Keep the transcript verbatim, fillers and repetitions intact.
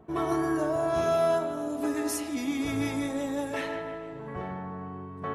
My love is here.